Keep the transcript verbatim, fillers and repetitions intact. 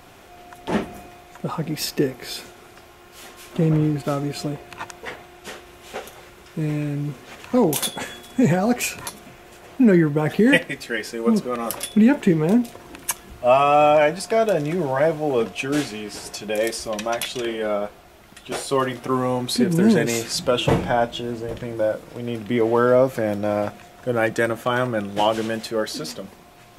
The hockey sticks. Game used, obviously. And, oh, hey Alex. I didn't know you were back here. Hey Tracy, what's oh, going on? What are you up to, man? Uh, I just got a new arrival of jerseys today, so I'm actually uh, just sorting through them, see Good if there's news. any special patches, anything that we need to be aware of, and uh, going to identify them and log them into our system.